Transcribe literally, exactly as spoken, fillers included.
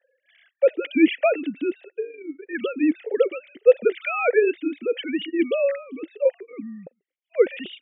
Was natürlich spannend ist, äh, immer lief, oder was, was eine Frage ist, ist natürlich immer, was auch ähm, häufig